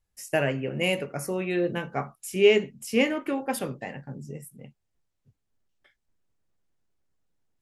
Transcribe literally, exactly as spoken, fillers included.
したらいいよねとか、そういうなんか知恵、知恵の教科書みたいな感じですね。